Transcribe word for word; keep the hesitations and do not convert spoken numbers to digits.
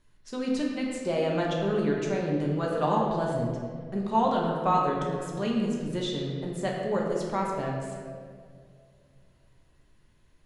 So we took next day a much earlier train than was at all pleasant, and called on her father to explain his position and set forth his prospects.